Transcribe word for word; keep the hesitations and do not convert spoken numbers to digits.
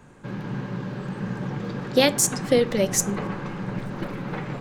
Jetzt Phil Paxton.